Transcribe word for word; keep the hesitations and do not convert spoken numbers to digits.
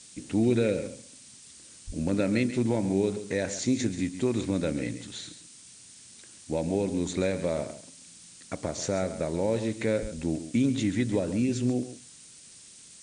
Leitura. O mandamento do amor é a síntese de todos os mandamentos. O amor nos leva a passar da lógica do individualismo